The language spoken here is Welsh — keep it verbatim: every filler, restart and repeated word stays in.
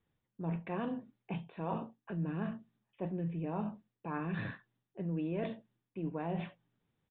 Morgan, eto, yma, ddefnyddio, bach, yn wir, diwedd.